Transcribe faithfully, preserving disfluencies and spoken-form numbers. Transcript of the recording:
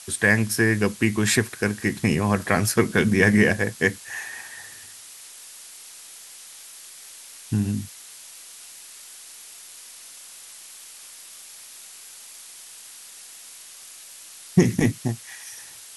उस टैंक से गप्पी को शिफ्ट करके कहीं और ट्रांसफर कर दिया गया है। हम्म।